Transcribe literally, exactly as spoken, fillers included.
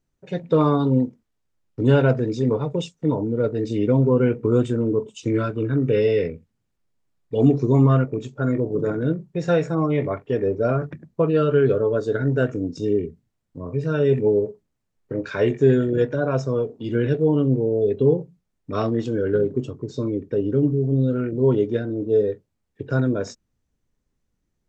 했던 분야라든지 뭐 하고 싶은 업무라든지 이런 거를 보여주는 것도 중요하긴 한데 너무 그것만을 고집하는 것보다는 회사의 상황에 맞게 내가 커리어를 여러 가지를 한다든지 어, 회사의 뭐 그런 가이드에 따라서 일을 해보는 거에도 마음이 좀 열려있고 적극성이 있다 이런 부분으로 얘기하는 게 좋다는 말씀.